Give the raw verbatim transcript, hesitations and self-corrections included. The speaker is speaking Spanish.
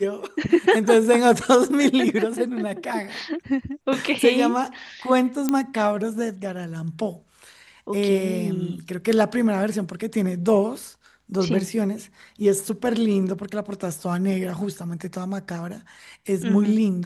Yo, entonces tengo todos mis libros en una caja. Ok, Se llama Cuentos Macabros de Edgar Allan Poe. ok. Eh, creo que es la primera versión porque tiene dos, dos Sí. versiones y es súper lindo porque la portada es toda negra, justamente toda macabra. Es muy Ujú. lindo.